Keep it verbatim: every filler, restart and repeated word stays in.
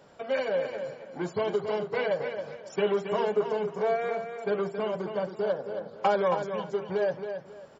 Le sang de ton père, c'est le sang de ton frère, c'est le sang de ta sœur. Alors, s'il te plaît,